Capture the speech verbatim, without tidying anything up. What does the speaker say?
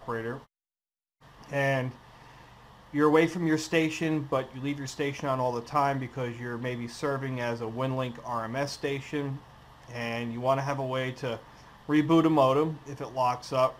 operator, and you're away from your station, but you leave your station on all the time because you're maybe serving as a WinLink R M S station, and you want to have a way to reboot a modem if it locks up,